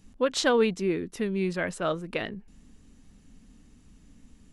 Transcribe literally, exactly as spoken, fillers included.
What shall we do to amuse ourselves again?